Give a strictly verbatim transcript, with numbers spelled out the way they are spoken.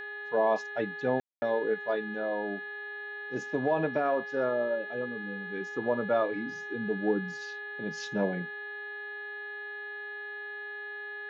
Frost. I don't know if I know. It's the one about, uh, I don't know the name of it. It's the one about he's in the woods and it's snowing.